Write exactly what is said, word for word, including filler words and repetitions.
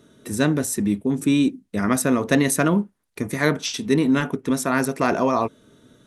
التزام، بس بيكون في يعني مثلا لو تانية ثانوي كان في حاجة بتشدني إن أنا كنت مثلا عايز أطلع الأول على